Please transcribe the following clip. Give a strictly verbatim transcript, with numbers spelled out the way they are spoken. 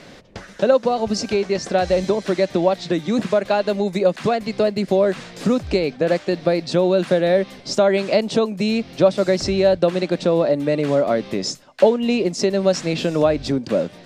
Hello po, ako po si Katie Estrada, and don't forget to watch the Youth Barkada movie of twenty twenty-four, Fruitcake, directed by Joel Ferrer, starring Enchong D, Joshua Garcia, Dominic Ochoa, and many more artists. Only in cinemas nationwide June twelfth.